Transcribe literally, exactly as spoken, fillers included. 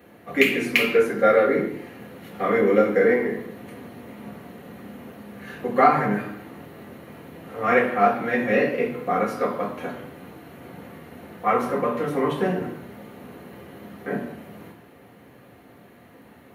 आपकी किस्मत का सितारा भी हमें बुलंद करेंगे। वो कहा है ना, हमारे हाथ में है एक पारस का पत्थर। पारस का पत्थर समझते हैं ना? है?